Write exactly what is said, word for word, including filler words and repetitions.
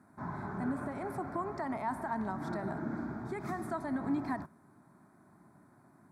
Dann ist der Infopunkt deine erste Anlaufstelle. Hier kannst du auch deine Unikarte